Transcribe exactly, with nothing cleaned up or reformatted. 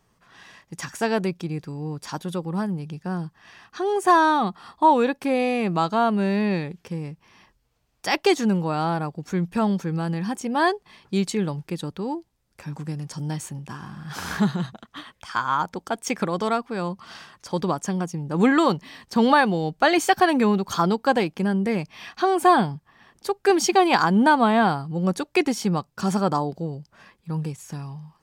작사가들끼리도 자조적으로 하는 얘기가 항상 어, 왜 이렇게 마감을 이렇게 짧게 주는 거야 라고 불평 불만을 하지만 일주일 넘게 줘도 결국에는 전날 쓴다. 다 똑같이 그러더라고요. 저도 마찬가지입니다. 물론 정말 뭐 빨리 시작하는 경우도 간혹가다 있긴 한데 항상 조금 시간이 안 남아야 뭔가 쫓기듯이 막 가사가 나오고 이런 게 있어요.